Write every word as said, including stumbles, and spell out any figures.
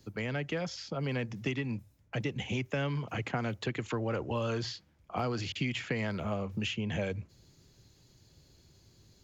the band, I guess. I mean, I, they didn't, I didn't hate them. I kind of took it for what it was. I was a huge fan of Machine Head.